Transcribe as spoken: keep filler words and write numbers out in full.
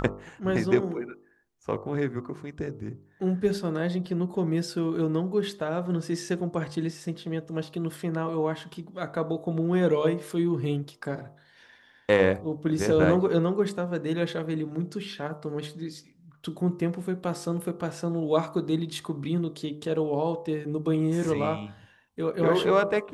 Aí Mas depois, um, só com o review que eu fui entender. um personagem que no começo eu, eu não gostava, não sei se você compartilha esse sentimento, mas que no final eu acho que acabou como um herói, foi o Hank, cara. É, O policial, eu não, go- verdade. eu não gostava dele, eu achava ele muito chato, mas des- tu- com o tempo foi passando, foi passando o arco dele descobrindo que, que era o Walter no banheiro lá. Sim. Eu, eu Eu, eu acho. até